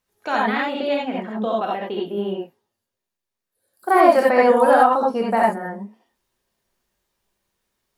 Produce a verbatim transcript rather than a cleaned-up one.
ก่อนหน้านี้ก็ยังเห็นทำตัวปกติดีใครจะไปรู้เลยว่าเขาคิดแบบนั้น